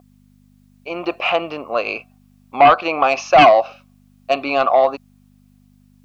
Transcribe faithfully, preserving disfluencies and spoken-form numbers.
independently marketing myself and being on all these